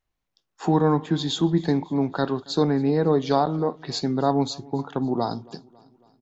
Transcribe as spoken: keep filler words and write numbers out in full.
Furono chiusi subito in un carrozzone nero e giallo che sembrava un sepolcro ambulante.